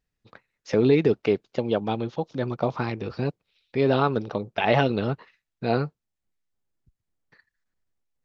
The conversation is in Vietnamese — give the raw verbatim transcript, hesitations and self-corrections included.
xử lý được kịp trong vòng ba mươi phút để mà có file được hết. Cái đó mình còn tệ hơn nữa đó.